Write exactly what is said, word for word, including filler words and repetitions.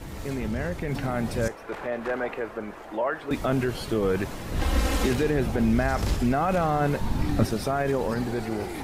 In the American context, the pandemic has been largely understood is it has been mapped not on a societal or individual